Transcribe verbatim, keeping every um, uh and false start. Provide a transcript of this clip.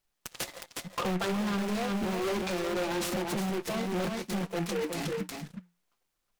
Konpainiak milioika euro gastatzen dute marketin kontuetan.